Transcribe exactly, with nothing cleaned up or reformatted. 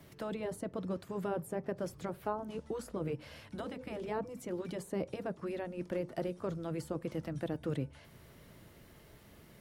Вторија се подготвуваат за катастрофални услови, додека илјадници луѓе се евакуирани пред рекордно високите температури.